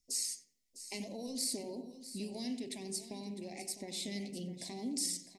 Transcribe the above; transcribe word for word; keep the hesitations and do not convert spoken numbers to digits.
And also, you want to transform your expression in counts